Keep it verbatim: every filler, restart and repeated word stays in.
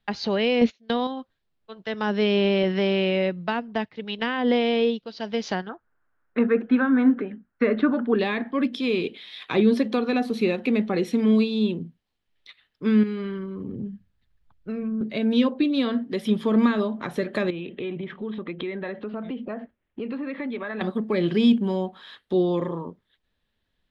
a soez, ¿no? Con temas de, de bandas criminales y cosas de esas, ¿no? Efectivamente, se ha hecho popular porque hay un sector de la sociedad que me parece muy, mm, mm, en mi opinión, desinformado acerca del discurso que quieren dar estos artistas, y entonces dejan llevar a lo mejor por el ritmo, por